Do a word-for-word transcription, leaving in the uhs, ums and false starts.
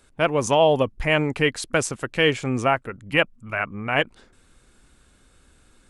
That was all the pancake specifications I could get that night.